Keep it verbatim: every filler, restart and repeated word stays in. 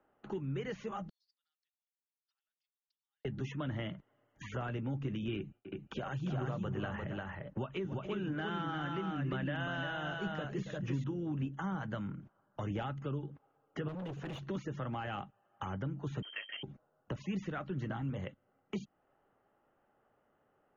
को मेरे सिवा दुश्मन हैं, जालिमों के लिए क्या ही बुरा बदला है। वइज़ क़ुलना लिल-मलाइकति इसजुदू लिआदम, और याद करो जब हमने फरिश्तों से फरमाया आदम को सजदा करो। तफसीर सिरातुल जिनान में है।